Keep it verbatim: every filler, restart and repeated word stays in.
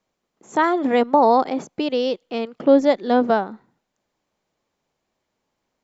San Remo Espirit and Closet Lover